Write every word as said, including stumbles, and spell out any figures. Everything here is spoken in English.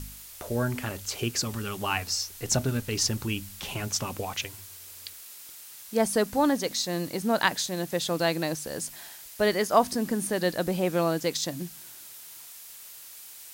porn kind of takes over their lives. It's something that they simply can't stop watching. Yes, so porn addiction is not actually an official diagnosis, but it is often considered a behavioral addiction.